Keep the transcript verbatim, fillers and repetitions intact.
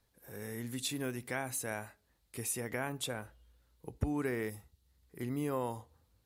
eh, il vicino di casa che si aggancia, oppure il mio